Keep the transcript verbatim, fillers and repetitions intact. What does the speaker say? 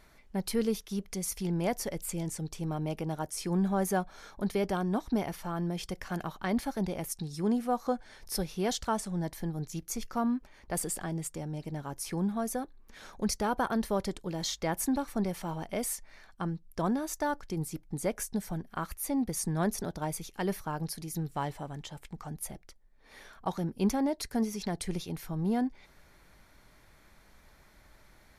Natürlich gibt es viel mehr zu erzählen zum Thema Mehrgenerationenhäuser und wer da noch mehr erfahren möchte, kann auch einfach in der ersten Juniwoche zur Heerstraße hundertfünfundsiebzig kommen. Das ist eines der Mehrgenerationenhäuser. Und da beantwortet Ulla Sterzenbach von der V H S am Donnerstag, den siebten sechsten von achtzehn bis neunzehn Uhr dreißig alle Fragen zu diesem Wahlverwandtschaftenkonzept. Auch im Internet können Sie sich natürlich informieren.